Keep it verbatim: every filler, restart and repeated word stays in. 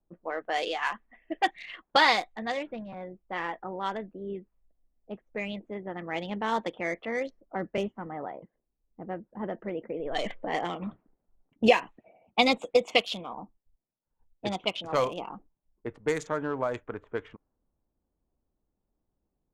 before, but yeah. But another thing is that a lot of these experiences that I'm writing about, the characters, are based on my life. I've a, had a pretty crazy life, but um, yeah, and it's it's fictional in It's a fictional so way, yeah. it's based on your life, but it's fictional.